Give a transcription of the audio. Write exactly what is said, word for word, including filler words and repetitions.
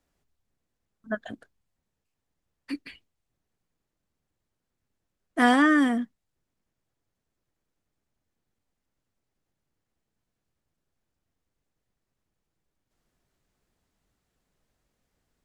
No tanto. Ah,